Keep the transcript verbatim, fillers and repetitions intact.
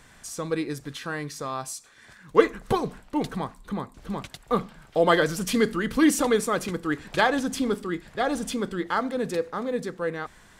Somebody is betraying Sauce. Wait, boom, boom, come on, come on, come on. Uh, oh my guys, it's a team of three. Please tell me it's not a team of three. That is a team of three. That is a team of three. I'm gonna dip. I'm gonna dip right now.